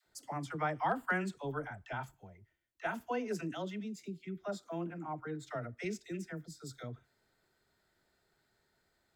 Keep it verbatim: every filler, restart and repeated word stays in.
Sponsored by our friends over at Daft Boy. Daft Boy is an L G B T Q plus owned and operated startup based in San Francisco